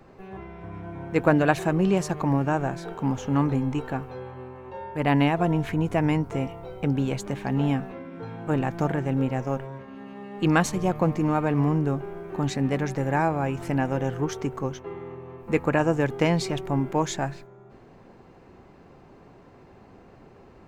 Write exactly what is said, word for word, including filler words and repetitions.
de cuando las familias acomodadas, como su nombre indica, veraneaban infinitamente en Villa Estefanía o en la Torre del Mirador, y más allá continuaba el mundo con senderos de grava y cenadores rústicos, decorado de hortensias pomposas,